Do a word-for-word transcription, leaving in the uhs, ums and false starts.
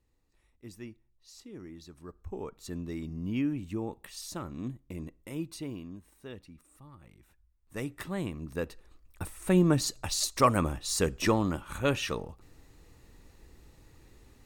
is the series of reports in the New York Sun in eighteen thirty-five. They claimed that a famous astronomer, Sir John Herschel,